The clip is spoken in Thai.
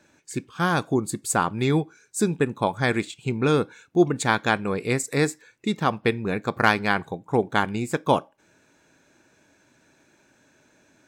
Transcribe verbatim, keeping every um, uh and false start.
สิบห้าคูณสิบสามนิ้วซึ่งเป็นของไฮริช ฮิมเลอร์ผู้บัญชาการหน่วย เอส เอส ที่ทำเป็นเหมือนกับรายงานของโครงการนี้ซะก่อน